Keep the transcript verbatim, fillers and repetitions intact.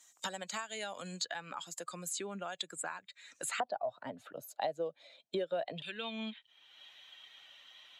Parlamentarier und ähm, auch aus der Kommission Leute gesagt, das hatte auch Einfluss. Also ihre Enthüllungen